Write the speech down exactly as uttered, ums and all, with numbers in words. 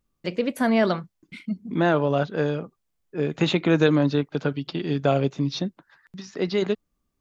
Öncelikle bir tanıyalım. Merhabalar. Ee, e, teşekkür ederim öncelikle tabii ki e, davetin için. Biz Ece ile